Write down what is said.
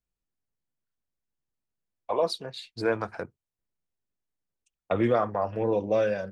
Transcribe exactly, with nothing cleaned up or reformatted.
خلاص ماشي زي ما تحب. حبيبي يا عم عمور والله يعني.